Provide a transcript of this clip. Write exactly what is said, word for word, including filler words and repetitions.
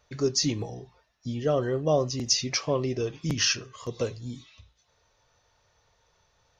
一个计谋，以让人忘记其创立的历史和本意。